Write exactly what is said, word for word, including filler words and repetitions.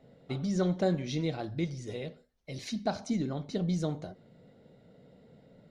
Par les Byzantins du général Bélisaire, elle fit partie de l'Empire byzantin.